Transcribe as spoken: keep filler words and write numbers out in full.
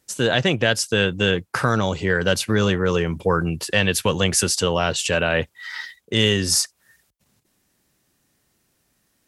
The, I think that's the the kernel here. That's really, really important. And it's what links us to The Last Jedi is